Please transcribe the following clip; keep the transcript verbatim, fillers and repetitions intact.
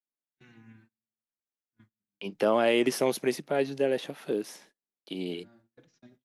Uhum, uhum. Então, aí eles são os principais de The Last of Us. Que Ah, interessante.